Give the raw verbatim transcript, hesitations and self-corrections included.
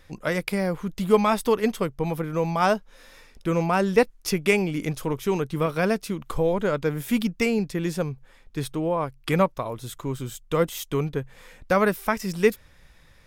Og jeg kan, de gjorde meget stort indtryk på mig, for det var meget, det var nogle meget let tilgængelige introduktioner. De var relativt korte, og da vi fik ideen til ligesom det store genopdragelseskursus Deutsch Stunde, der var det faktisk lidt